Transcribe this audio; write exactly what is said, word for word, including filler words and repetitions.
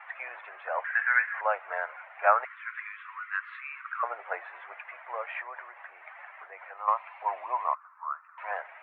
Excused himself in a very polite manner, vowing his refusal in that sea of commonplaces which people are sure to repeat when they cannot or will not reply to friends.